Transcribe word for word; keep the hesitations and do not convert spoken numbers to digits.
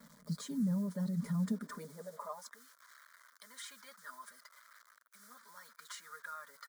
Did she know of that encounter between him and Crosby? And if she did know of it, in what light did she regard it?